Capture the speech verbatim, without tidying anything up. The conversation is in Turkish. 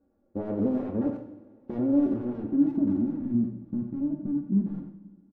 Yani bu olarak kendi hayatını kurduğu insanın konusunu da